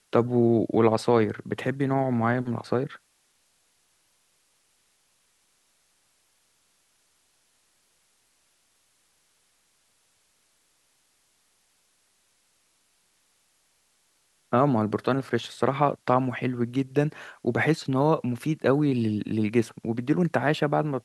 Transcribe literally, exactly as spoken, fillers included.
طب و... والعصاير بتحبي نوع معين من العصاير؟ اه، ما هو البرتقال الفريش الصراحة طعمه حلو جدا، وبحس ان هو مفيد قوي لل- للجسم، وبيديله انتعاشة بعد ما